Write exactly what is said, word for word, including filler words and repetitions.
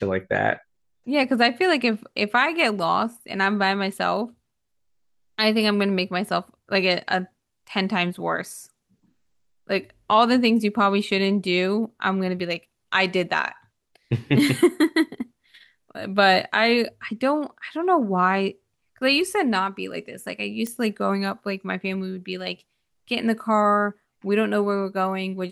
like that. Yeah, because I feel like if if I get lost and I'm by myself, I think I'm gonna make myself like a, a ten times worse. Like all the things you probably shouldn't do, I'm gonna be like, I did that. But I I don't I don't know why. Because I used to not be like this. Like I used to like growing up, like my family would be like, get in the car. We don't know where we're going. We're